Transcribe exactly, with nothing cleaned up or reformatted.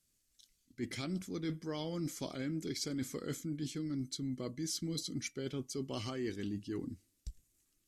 Bekannt wurde Brown vor allem durch seine Veröffentlichungen zum Babismus und später zur Bahai-Religion.